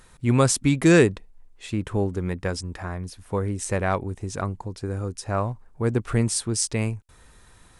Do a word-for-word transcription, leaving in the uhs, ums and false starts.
You must be good, she told him a dozen times before he set out with his uncle to the hotel where the prince was staying.